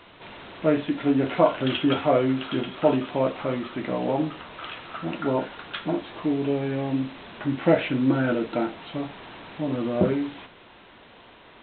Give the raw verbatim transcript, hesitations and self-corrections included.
basically your couplers for your hose, your polypipe hose to go on. Well, that's called a um, compression male adapter, one of those.